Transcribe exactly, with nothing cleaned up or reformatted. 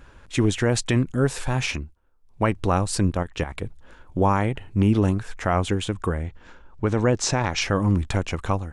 She was dressed in Earth fashion, white blouse and dark jacket, wide, knee-length trousers of gray, with a red sash her only touch of color.